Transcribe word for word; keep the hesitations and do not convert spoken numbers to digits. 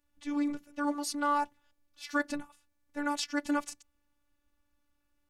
doing, but they're almost not strict enough. They're not strict enough to